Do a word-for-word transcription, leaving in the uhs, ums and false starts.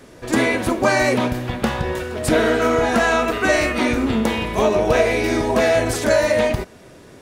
Dreams away, turn around and blame you for the way you went astray.